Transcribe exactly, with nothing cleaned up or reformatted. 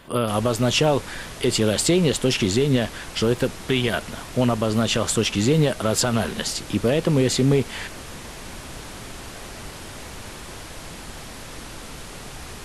обозначал эти растения с точки зрения, что это приятно. Он обозначал с точки зрения рациональности. И поэтому, если мы